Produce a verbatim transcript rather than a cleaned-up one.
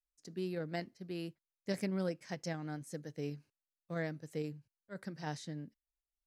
to be or meant to be, that can really cut down on sympathy or empathy or compassion.